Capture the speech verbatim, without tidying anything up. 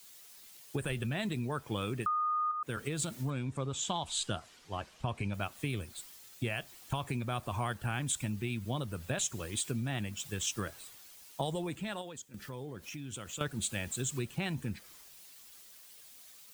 With a demanding workload, it, there isn't room for the soft stuff, like talking about feelings. Yet, talking about the hard times can be one of the best ways to manage this stress. Although we can't always control or choose our circumstances, we can control